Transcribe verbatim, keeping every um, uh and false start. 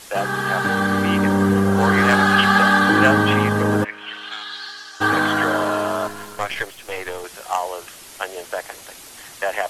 that you have to feed it, or you have to keep that without cheese, but with extra, extra mushrooms, tomatoes, olives, onions, that kind of thing. That happens.